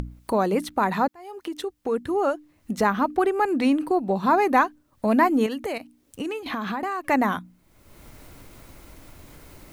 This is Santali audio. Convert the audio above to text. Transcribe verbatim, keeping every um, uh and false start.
ᱠᱚᱞᱮᱡᱽ ᱯᱟᱲᱦᱟᱣ ᱛᱟᱭᱚᱢ ᱠᱤᱪᱷᱩ ᱯᱟᱹᱴᱷᱩᱣᱟᱹ ᱡᱟᱦᱟᱸ ᱯᱚᱨᱤᱢᱟᱱ ᱨᱤᱱ ᱠᱚ ᱵᱚᱦᱟᱣ ᱮᱫᱟ ᱚᱱᱟ ᱧᱮᱞᱛᱮ ᱤᱧᱤᱧ ᱦᱟᱦᱟᱲᱟ ᱟᱠᱟᱱᱟ ᱾